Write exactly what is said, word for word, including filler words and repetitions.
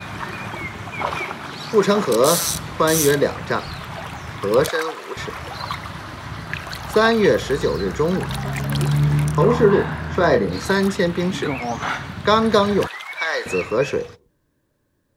护城河宽约两丈，河深五尺。三月十九日中午，侯世禄率领三千兵士，刚刚用太子河水